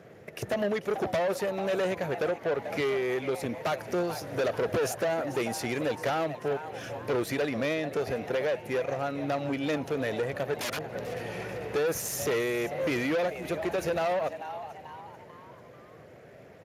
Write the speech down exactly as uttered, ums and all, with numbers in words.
Aquí estamos muy preocupados en el eje cafetero porque los impactos de la propuesta de incidir en el campo, producir alimentos, entrega de tierras andan muy lento en el eje cafetero. Entonces se pidió a la Comisión Quinta del Senado